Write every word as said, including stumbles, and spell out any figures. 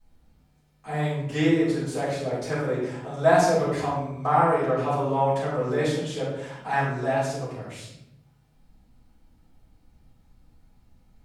I engage in sexual activity, unless I become married or have a long-term relationship, I am less of a person.